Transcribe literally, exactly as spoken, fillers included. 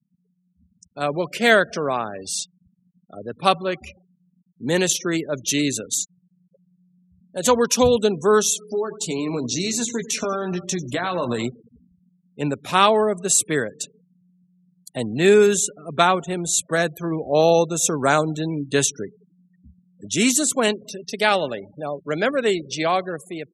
uh, will characterize uh, the public ministry of Jesus. And so we're told in verse fourteen, when Jesus returned to Galilee in the power of the Spirit, and news about him spread through all the surrounding district. Jesus went to Galilee. Now, remember the geography of